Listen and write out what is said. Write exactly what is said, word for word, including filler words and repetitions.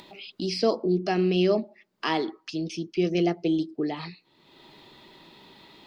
hizo un cameo al principio de la película.